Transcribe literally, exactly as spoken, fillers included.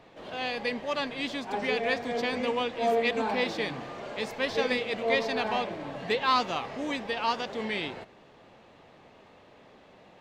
Uh, the important issues to be addressed to change the world is education, especially education about the other. Who is the other to me?